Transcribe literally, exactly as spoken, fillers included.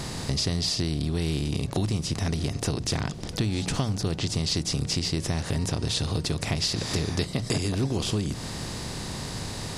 本身是一位古典吉他的演奏家，对于创作这件事情，其实在很早的时候就开始了，对不对？诶，如果说以